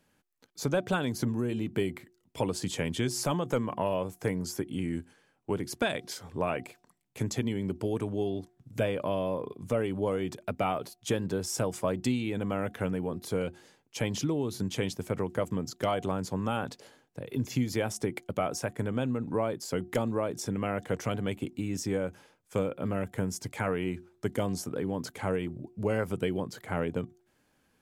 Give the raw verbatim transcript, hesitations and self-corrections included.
So they're planning some really big policy changes. Some of them are things that you would expect, like continuing the border wall. They are very worried about gender self-I D in America, and they want to change laws and change the federal government's guidelines on that. They're enthusiastic about Second Amendment rights, so gun rights in America, trying to make it easier for Americans to carry the guns that they want to carry wherever they want to carry them.